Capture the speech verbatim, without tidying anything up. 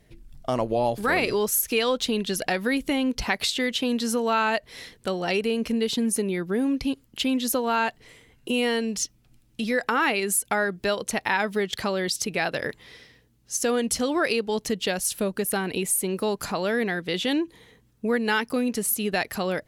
on a wall for right you. Well, scale changes everything. Texture changes a lot. The lighting conditions in your room t- changes a lot, and your eyes are built to average colors together. So until we're able to just focus on a single color in our vision, we're not going to see that color